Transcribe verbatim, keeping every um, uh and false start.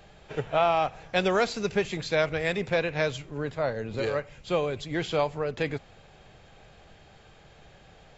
Uh, and the rest of the pitching staff, now Andy Pettitte has retired, is that yeah. right? So it's yourself, right? Take a